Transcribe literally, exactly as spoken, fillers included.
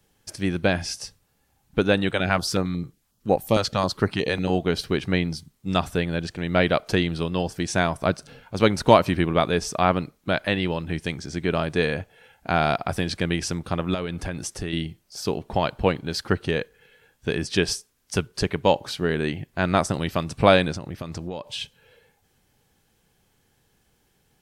to be the best, but then you're going to have some what first class cricket in August, which means nothing. They're just going to be made up teams or North v South. I'd, I've spoken to quite a few people about this. I haven't met anyone who thinks it's a good idea. Uh, I think it's going to be some kind of low intensity, sort of quite pointless cricket that is just to tick a box, really. And that's not going to be fun to play, and it's not going to be fun to watch.